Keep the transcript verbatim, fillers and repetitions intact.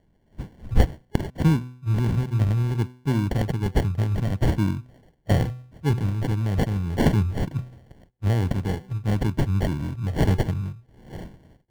嗯，你你那个对于他这个情况下是，呃，为什么会冒犯你的性质？然后我觉得应该就停止于某个层面。